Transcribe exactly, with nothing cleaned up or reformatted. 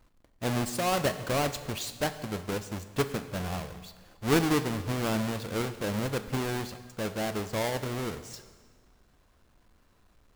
And we saw that God's perspective of this is different than ours. We're living here on this earth, and it appears that that is all there is.